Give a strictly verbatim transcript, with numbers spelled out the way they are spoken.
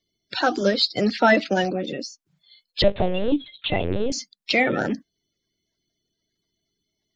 Published in five languages: Japanese, Chinese, German.